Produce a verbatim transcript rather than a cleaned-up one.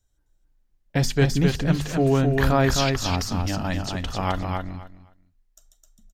Es wird nicht empfohlen, Kreisstraßen hier einzutragen.